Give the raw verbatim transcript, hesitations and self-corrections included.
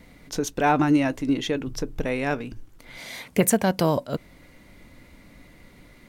správanie a tie nežiaduce prejavy. Keď sa táto